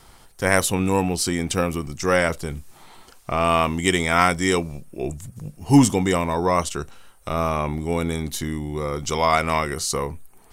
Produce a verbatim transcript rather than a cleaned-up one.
to have some normalcy in terms of the draft and um, getting an idea of, of who's going to be on our roster um, going into uh, July and August. So